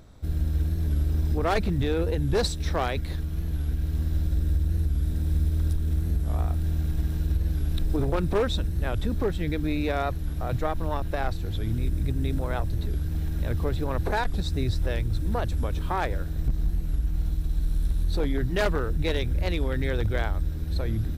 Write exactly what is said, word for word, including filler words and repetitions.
what I can do in this trike uh, with one person. Now, two person, you're going to be uh, uh, dropping a lot faster, so you need you're going to need more altitude. And of course, you want to practice these things much, much higher, so you're never getting anywhere near the ground. So you